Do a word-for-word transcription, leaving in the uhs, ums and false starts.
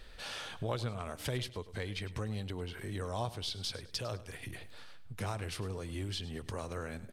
wasn't on our Facebook page. He'd bring you into his, your office and say, Tug, the, God is really using you, brother, and